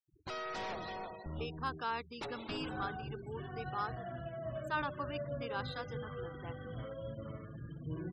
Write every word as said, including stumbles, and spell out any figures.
लेखाकार की गंभीर माली रिपोर्ट के बाद साड़ा भविख निराशाजनक लगता है।